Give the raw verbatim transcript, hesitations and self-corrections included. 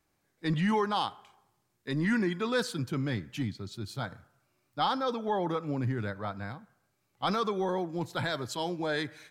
and you are not. And you need to listen to me, Jesus is saying. Now, I know the world doesn't want to hear that right now. I know the world wants to have its own way